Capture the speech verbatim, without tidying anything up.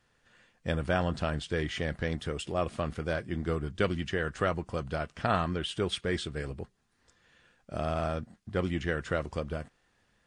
and a Valentine's Day champagne toast. A lot of fun for that. You can go to W J R Travel Club dot com. There's still space available. Uh, W J R Travel Club dot com.